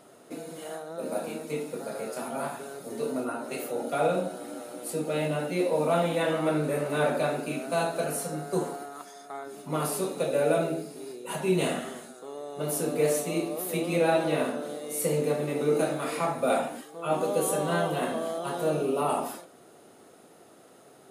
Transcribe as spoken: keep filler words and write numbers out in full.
berbagai tips, berbagai cara untuk melatih vokal supaya nanti orang yang mendengarkan kita tersentuh, masuk ke dalam hatinya, mensugesti pikirannya, sehingga menimbulkan mahabbah atau kesenangan atau love.